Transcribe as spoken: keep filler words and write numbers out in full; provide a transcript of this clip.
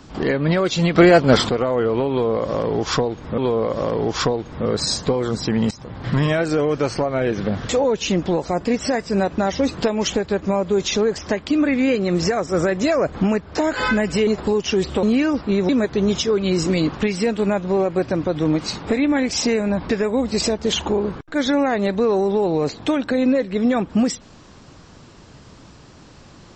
Мне очень неприятно, что Рауль Лоло ушел, Лоло ушел с должности министра. Меня зовут Аслан Аизбе. Очень плохо, отрицательно отношусь, потому что этот молодой человек с таким рвением взялся за дело. Мы так надеялись в лучшую сторону, и им это ничего не изменит. Президенту надо было об этом подумать. Рима Алексеевна, педагог десятой школы. Только желание было у Лоло, столько энергии в нем. Мы